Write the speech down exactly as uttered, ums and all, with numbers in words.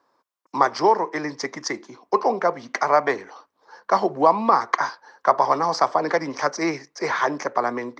Majoro e leng tsekitseki o tlo nka boikarabelo ka ho bua maka kapa hona ho sa fane ka dintlha tse tse hantle parlamenteng.